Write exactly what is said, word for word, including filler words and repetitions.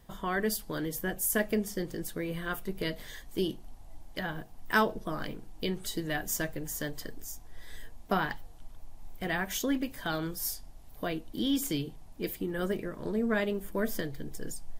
The hardest one is that second sentence where you have to get the uh, outline into that second sentence. But it actually becomes quite easy if you know that you're only writing four sentences